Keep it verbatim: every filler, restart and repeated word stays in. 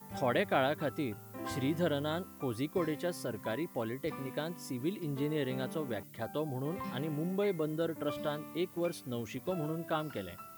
थोडे काळा खातीर, श्रीधरनान कोझिकोडेच्या सरकारी पॉलिटेक्निकांत सिव्हिल इंजिनियरिंगाचो व्याख्यातो म्हणून आनी मुंबय बंदर ट्रस्टांत एक वर्स नवशिको म्हणून काम केलें.